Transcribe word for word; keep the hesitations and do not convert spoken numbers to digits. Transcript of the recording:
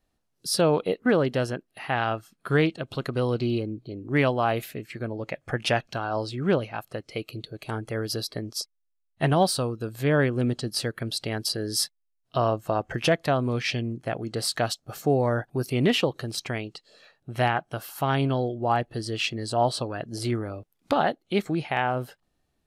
So it really doesn't have great applicability in, in real life. If you're going to look at projectiles, you really have to take into account their resistance. And also the very limited circumstances of uh, projectile motion that we discussed before, with the initial constraint that the final y position is also at zero. But if we have